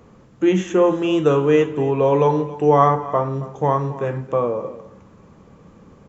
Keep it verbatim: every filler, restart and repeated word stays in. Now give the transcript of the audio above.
please show me the way to Loyang Tua Pek Kong Temple